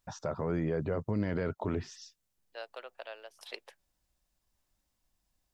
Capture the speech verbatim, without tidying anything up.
Está jodida. Yo voy a poner Hércules. Yo voy a colocar al Astrito.